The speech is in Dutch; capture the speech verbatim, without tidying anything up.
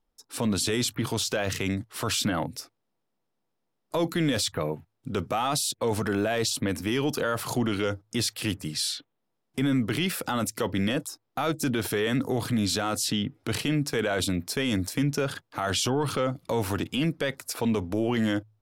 van de zeespiegelstijging versnelt. Ook UNESCO, de baas over de lijst met werelderfgoederen, is kritisch. In een brief aan het kabinet uitte de V N-organisatie begin tweeduizend tweeëntwintig haar zorgen over de impact van de boringen